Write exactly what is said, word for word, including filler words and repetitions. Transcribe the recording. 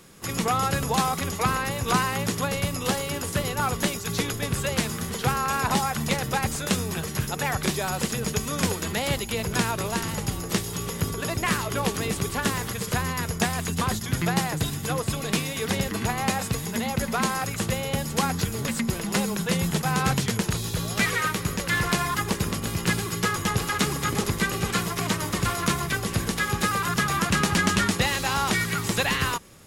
Running, walking, flying, lying, playing, laying, saying all the things that you've been saying. Try hard and get back soon. America just is the moon. Man, you're getting out of line. Live it now, don't waste with time, cause time passes much too fast. No sooner here, you're in the past, and everybody stands watching, whispering little things about you. Stand up, sit down.